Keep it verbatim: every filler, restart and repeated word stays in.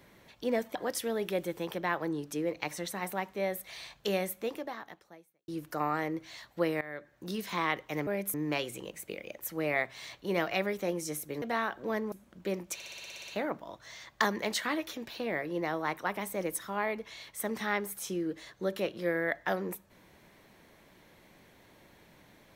You know, what's really good to think about when you do an exercise like this is think about a place that you've gone where you've had an where it's amazing experience, where, you know, everything's just been about one been terrible. Um, and try to compare, you know, like, like I said, it's hard sometimes to look at your own